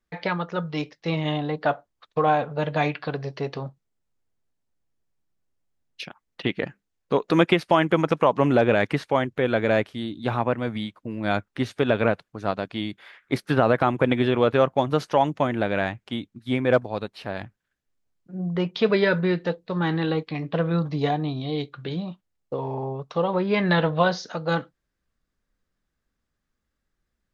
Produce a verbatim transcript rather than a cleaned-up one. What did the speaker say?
क्या मतलब देखते हैं, लाइक आप थोड़ा अगर गाइड कर देते तो। अच्छा ठीक है। तो तुम्हें किस पॉइंट पे मतलब प्रॉब्लम लग रहा है, किस पॉइंट पे लग रहा है कि यहाँ पर मैं वीक हूँ, या किस पे लग रहा है तुमको ज्यादा कि इस पे ज्यादा काम करने की जरूरत है, और कौन सा स्ट्रांग पॉइंट लग रहा है कि ये मेरा बहुत अच्छा है? देखिए भैया, अभी तक तो मैंने लाइक इंटरव्यू दिया नहीं है एक भी, तो थोड़ा वही है नर्वस अगर।